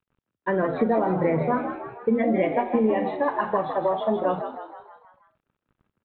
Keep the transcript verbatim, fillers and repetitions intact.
en el si de l'empresa tenen dret a afiliar-se a qualsevol central sindical.